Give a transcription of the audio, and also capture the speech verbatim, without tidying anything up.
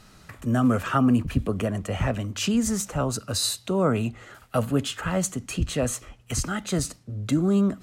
number of how many people get into heaven. Jesus tells a story of which tries to teach us it's not just doing